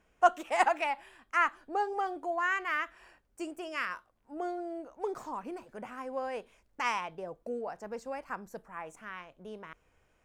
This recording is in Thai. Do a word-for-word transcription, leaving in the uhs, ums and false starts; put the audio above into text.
โอเคโอเคอ่ะมึงมึงกูว่านะจริงๆอ่ะมึงมึงขอที่ไหนก็ได้เว้ยแต่เดี๋ยวกูอ่ะจะไปช่วยทำเซอร์ไพรส์ให้ดีไหม